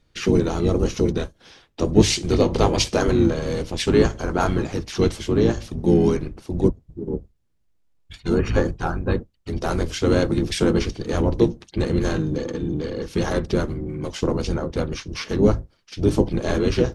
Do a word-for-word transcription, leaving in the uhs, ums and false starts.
الشغل ده هجرب الشغل ده. طب بص انت، طب بتعرف اصلا تعمل آه، فاصوليا؟ انا بعمل حته شويه فاصوليا في الجون في الجون. يا باشا انت عندك انت عندك فاصوليا بقى، بتجيب فاصوليا يا باشا تنقيها برضه، بتنقي منها ال... ال... في حاجات بتبقى مكسوره مثلا او بتبقى مش مش حلوه، مش تضيفها، بتنقيها يا باشا.